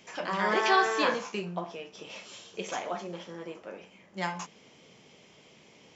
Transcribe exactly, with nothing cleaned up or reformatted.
ah okay okay it's like watching National Day Parade